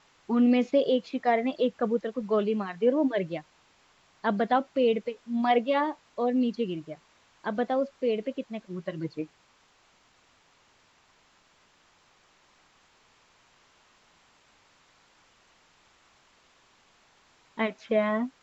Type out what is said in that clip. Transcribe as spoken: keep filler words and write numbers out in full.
उनमें से एक शिकारी ने एक कबूतर को गोली मार दी और वो मर गया। अब बताओ पेड़ पे मर गया और नीचे गिर गया। अब बताओ उस पेड़ पे कितने कबूतर बचे। अच्छा।